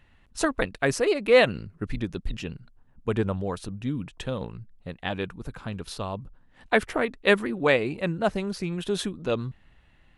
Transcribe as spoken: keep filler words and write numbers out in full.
"Serpent, I say again," repeated the pigeon, but in a more subdued tone, and added with a kind of sob, "I've tried every way, and nothing seems to suit them."